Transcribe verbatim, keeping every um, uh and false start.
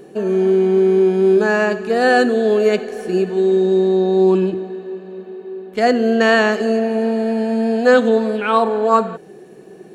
ما كانوا يكسبون كلا إنهم عن ربهم